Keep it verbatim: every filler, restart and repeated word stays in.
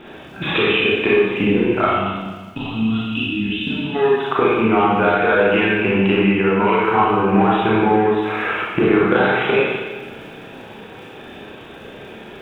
associate field here. Um, on give you your symbols. Clicking on that guy again is going to give you your emoticon with more symbols. Your backslash